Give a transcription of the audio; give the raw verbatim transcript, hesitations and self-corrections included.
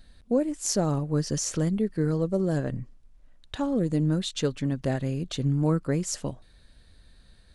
What it saw was a slender girl of eleven, taller than most children of that age and more graceful.